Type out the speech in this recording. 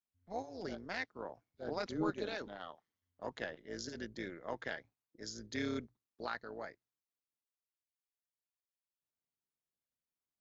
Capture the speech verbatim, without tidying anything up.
Holy that, mackerel. That well, let's work it out. Now. Okay. Is it a dude? Okay. Is the dude black or white?